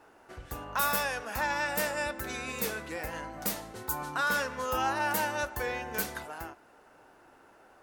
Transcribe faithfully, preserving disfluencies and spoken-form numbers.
I'm happy again. I'm laughing.